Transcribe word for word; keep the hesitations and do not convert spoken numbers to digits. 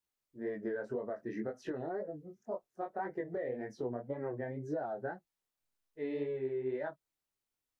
de, della sua partecipazione, fatta anche bene, insomma, ben organizzata, e